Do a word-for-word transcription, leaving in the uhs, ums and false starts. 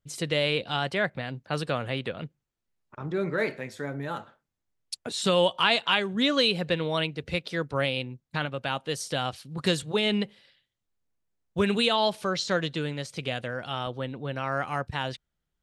today. Uh, Derek, man, how's it going? How you doing? I'm doing great. Thanks for having me on. So I, I really have been wanting to pick your brain kind of about this stuff because when, when we all first started doing this together, uh, when, when our, our paths